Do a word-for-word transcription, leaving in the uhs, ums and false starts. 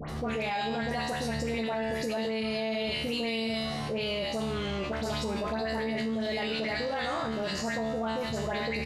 porque algunas de las personas que vienen para el Festival de Cine eh, son personas muy importantes también en el mundo de la literatura, ¿no? Entonces esa conjugación seguramente